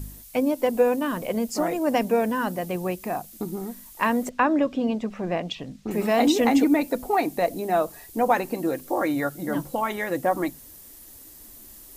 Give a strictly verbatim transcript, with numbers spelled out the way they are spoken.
and yet they burn out. And it's right. only when they burn out that they wake up. Mm-hmm. And I'm looking into prevention. Mm-hmm. Prevention. And, you, and you make the point that, you know, nobody can do it for you. Your, your no. employer, the government